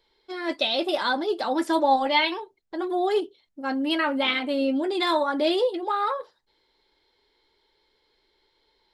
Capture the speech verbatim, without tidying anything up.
À, trẻ thì ở mấy cái chỗ mà xô bồ đi anh, cho nó vui. Còn khi nào già thì muốn đi đâu ở đi, đúng không?